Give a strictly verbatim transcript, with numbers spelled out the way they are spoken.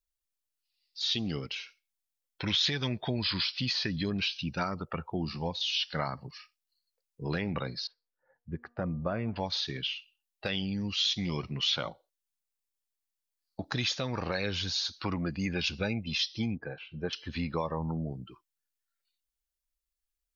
Senhores, procedam com justiça e honestidade para com os vossos escravos. Lembrem-se de que também vocês têm o Senhor no céu. O cristão rege-se por medidas bem distintas das que vigoram no mundo.